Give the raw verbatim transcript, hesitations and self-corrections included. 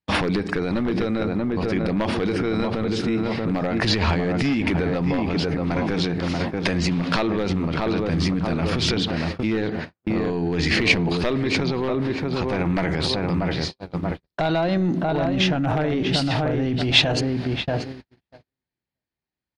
فعالیت کردن نمیتونه وقتی دماغ فعالیت کردن نمیتونه مراکز حیاتی که در دماغ است مرکز تنظیم قلب است مرکز تنظیم تنفس است یه وظیفه‌اش مختل میشه خطر مرگ است علائم و نشانه‌های استفاده بیش از